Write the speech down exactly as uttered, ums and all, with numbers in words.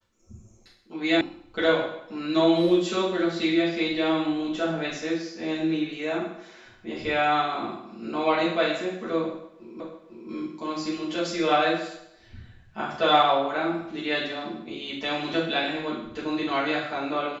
Bien, creo, no mucho, pero sí viajé ya muchas veces en mi vida. Viajé a no varios países, pero mm, conocí muchas ciudades hasta ahora, diría yo, y tengo muchos planes de, vol- de continuar viajando a